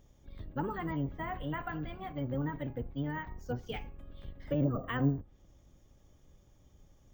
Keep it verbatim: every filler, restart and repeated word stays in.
Vamos a analizar la pandemia desde una perspectiva social, pero a